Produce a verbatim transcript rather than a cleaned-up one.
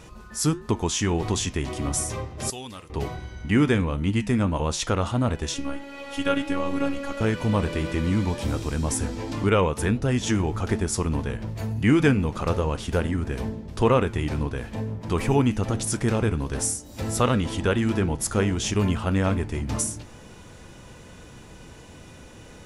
すっと腰を落としていきます。そうなると龍電は右手が回しから離れてしまい、左手は裏に抱え込まれていて身動きが取れません。裏は全体重をかけて反るので、龍電の体は左腕取られているので土俵に叩きつけられるのです。さらに左腕も使い後ろに跳ね上げています。